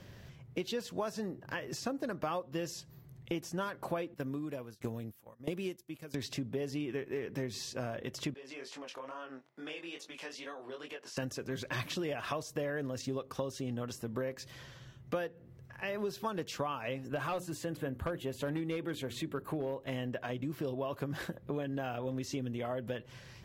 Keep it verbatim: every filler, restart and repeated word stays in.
it just wasn't I, something about this. It's not quite the mood I was going for. Maybe it's because there's too busy. There, there's uh, it's too busy. There's too much going on. Maybe it's because you don't really get the sense that there's actually a house there unless you look closely and notice the bricks. But it was fun to try. The house has since been purchased. Our new neighbors are super cool, and I do feel welcome when uh, when we see them in the yard. But